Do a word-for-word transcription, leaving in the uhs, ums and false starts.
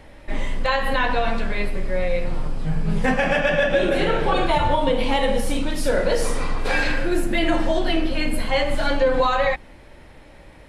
That's not going to raise the grade. He did appoint that woman head of the Secret Service, who's been holding kids' heads underwater.